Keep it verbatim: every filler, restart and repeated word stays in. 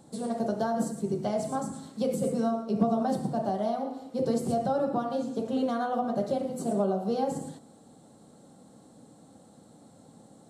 Ζουν εκατοντάδες συμφοιτητές μας για τις υποδομές που καταραίουν, για το εστιατόριο που ανοίγει και κλείνει ανάλογα με τα κέρδη της εργολαβίας.